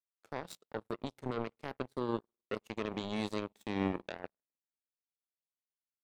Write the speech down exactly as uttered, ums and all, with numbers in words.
cost of the economic capital that you're going to be using to uh,